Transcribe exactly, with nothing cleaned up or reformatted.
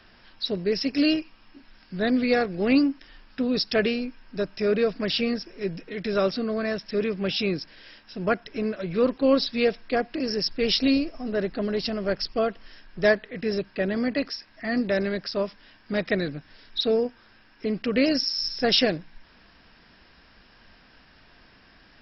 So basically, when we are going to study the theory of machines, it, it is also known as theory of machines. So, but in your course we have kept is especially on the recommendation of expert that it is a kinematics and dynamics of mechanism. So in today's session